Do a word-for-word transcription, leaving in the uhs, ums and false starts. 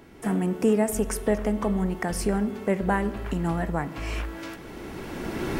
La Mentiras y experta en comunicación verbal y no verbal.